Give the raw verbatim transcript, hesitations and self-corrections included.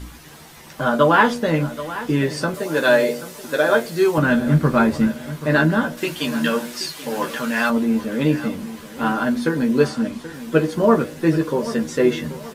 Uh, the last thing is something that I that I like to do when I'm improvising, and I'm not thinking notes or tonalities or anything. Uh, I'm certainly listening, but it's more of a physical sensation.